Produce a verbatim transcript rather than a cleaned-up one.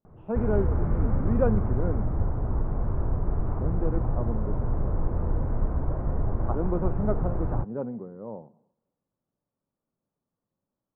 해결할 수 있는 유일한 길은 현대를 바라보는 것입니다. 다른 것을 생각하는 것이 아니라는 거예요.